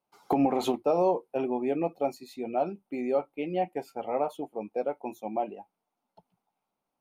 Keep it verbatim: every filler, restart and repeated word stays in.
Como resultado, el gobierno transicional pidió a Kenia que cerrara su frontera con Somalia.